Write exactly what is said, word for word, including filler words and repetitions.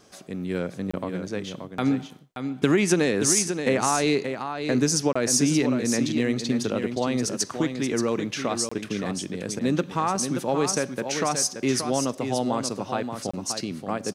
in your in your organization. Um, um, the reason is, the reason is A I, A I, and this is what I see in, in engineering teams that are deploying, is it's quickly eroding trust between engineers. And in the past, we've always said that trust is one of the hallmarks of a high-performance team, right? That